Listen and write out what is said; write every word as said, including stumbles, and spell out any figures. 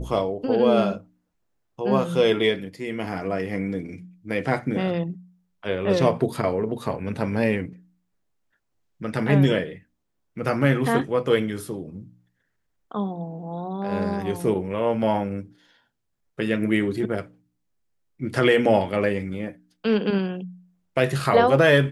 ภูเขาเพราะว่าอืมอืมเพราะว่าอืมเคยเรียนอยู่ที่มหาลัยแห่งหนึ่งในภาคเหนือเออเออเอเราชอบภูอเขาแล้วภูเขามันทำให้มันทำให้เหนื่อยเออมันทำให้รู้สึฮะกว่าตัวเองอยู่สูงอ๋อเอออยู่สูงแล้วมองไปยังวิวที่แบบทะเลหมอกอะไรอย่างเงี้ยอืมอืมไปที่เขาแล้วก็ได้